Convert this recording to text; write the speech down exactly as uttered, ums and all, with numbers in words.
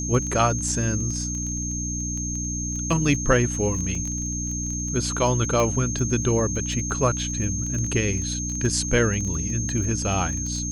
what God sends. Only pray for me." Raskolnikov went to the door, but she clutched him and gazed despairingly into his eyes.